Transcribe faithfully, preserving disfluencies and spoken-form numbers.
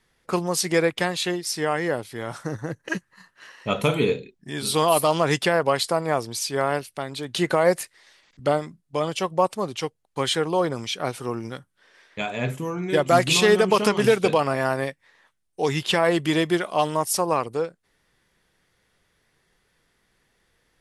Kılması gereken şey siyahi harf ya. Ya tabii Sonra adamlar hikaye baştan yazmış. Siyahi harf bence ki gayet ben bana çok batmadı. Çok başarılı oynamış elf rolünü. ya Elf rolünü Ya belki düzgün şeyde oynamış ama batabilirdi işte bana yani. O hikayeyi birebir anlatsalardı